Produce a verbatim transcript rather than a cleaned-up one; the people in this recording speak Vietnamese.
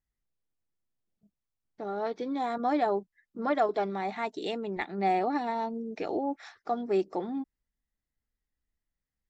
Trời ơi, tính ra mới đầu mới đầu tuần mà hai chị em mình nặng nề quá ha, kiểu công việc cũng